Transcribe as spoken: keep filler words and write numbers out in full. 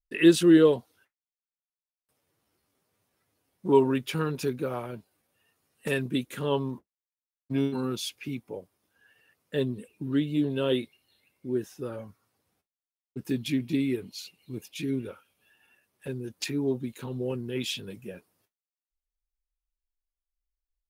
Israel will return to God and become numerous people and reunite with uh, with the Judeans, with Judah, and the two will become one nation again.